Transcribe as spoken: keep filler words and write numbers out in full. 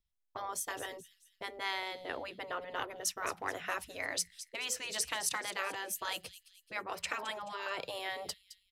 almost seven. And then we've been non-monogamous for about four and a half years. It basically just kind of started out as like we were both traveling a lot and